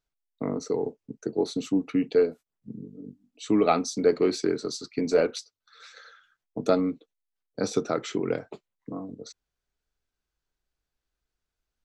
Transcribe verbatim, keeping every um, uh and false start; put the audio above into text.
also mit der großen Schultüte, Schulranzen, der größer ist als das Kind selbst. Und dann erster Tag Schule. Ja, das